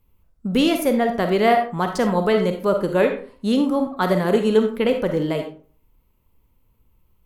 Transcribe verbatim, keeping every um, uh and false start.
B S N L தவிர மற்ற mobile நெட்வொர்க்குகள் இங்கும் அதன் அருகிலும் கிடைப்பதில்லை.